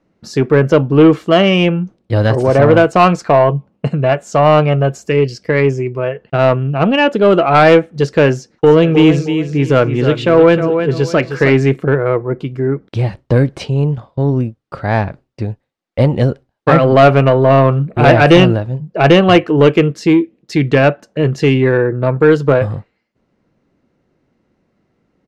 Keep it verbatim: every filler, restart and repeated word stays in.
super into Blue Flame. Yo, that's or whatever that song's called. And that song and that stage is crazy, but um, I'm gonna have to go with the Ive just because pulling these these these uh, music show wins is just like crazy for a rookie group. Yeah, thirteen. Holy crap, dude! And uh, for I, eleven alone, yeah, I, I didn't eleven. I didn't like look into to depth into your numbers, but uh-huh.